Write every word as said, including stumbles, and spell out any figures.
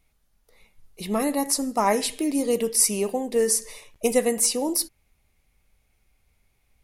Ich meine da zum Beispiel die Reduzierung des Interventions